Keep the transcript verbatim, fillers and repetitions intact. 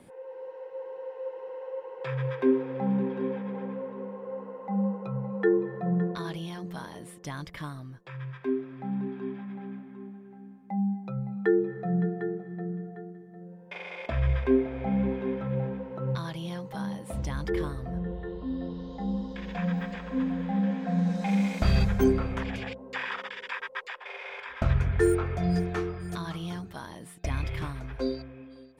audio buzz dot com audio buzz dot com audio buzz dot com